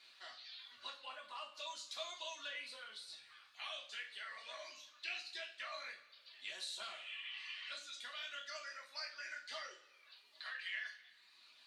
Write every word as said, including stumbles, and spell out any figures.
But what about those turbo lasers? I'll take care of those. Just get going. Yes, sir. This is Commander Gully to Flight Leader Kurt. Kurt here.